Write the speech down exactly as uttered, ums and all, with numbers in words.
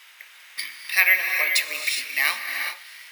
Pattern I'm going to repeat now.